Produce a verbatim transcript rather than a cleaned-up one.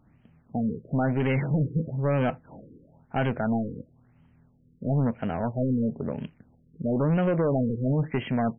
気まぐれのところがあるかな、あるのかな、わかんないけど、まあ、いろんなことをなんか話してしまっ